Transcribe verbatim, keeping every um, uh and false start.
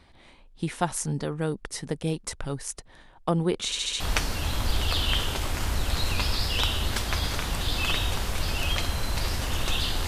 He fastened a rope to the gate-post, on which